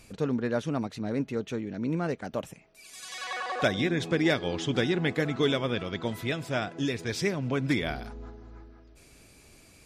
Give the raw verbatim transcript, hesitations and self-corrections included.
Puerto Lumbreras una máxima de veintiocho y una mínima de catorce. Talleres Periago, su taller mecánico y lavadero de confianza, les desea un buen día.